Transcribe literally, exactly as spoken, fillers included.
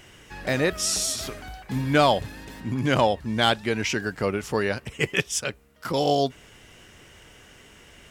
And it's, no, no, not going to sugarcoat it for you. It's a cold,